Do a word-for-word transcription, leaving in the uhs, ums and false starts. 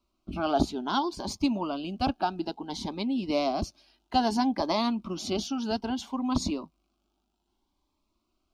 relacionals estimulen l'intercanvi de coneixement i idees que desencadenen processos de transformació.